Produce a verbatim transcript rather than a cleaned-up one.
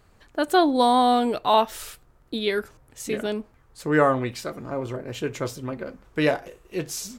That's a long off year season. Yeah. So we are in week seven. I was right. I should have trusted my gut. But yeah, it's